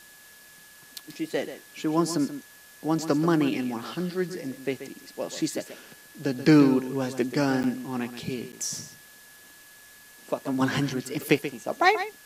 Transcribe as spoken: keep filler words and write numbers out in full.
She said she wants some, wants the money in one hundreds and fifties. Well, she said the dude who has the gun on her kids. Fucking one hundreds and fifties, all right?